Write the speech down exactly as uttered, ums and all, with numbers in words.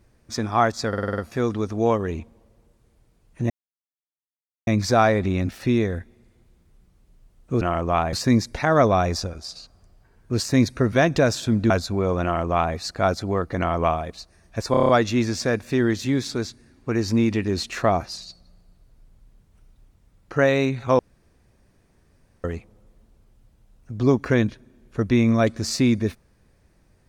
and hearts are filled with worry and anxiety and fear in our lives. Things paralyze us. Those things prevent us from doing God's will in our lives, God's work in our lives. That's why Jesus said, fear is useless. What is needed is trust. Pray, hope, worry. The blueprint for being like the seed that